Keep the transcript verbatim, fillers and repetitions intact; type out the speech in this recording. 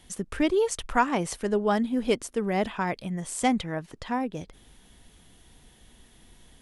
is the prettiest prize for the one who hits the red heart in the center of the target.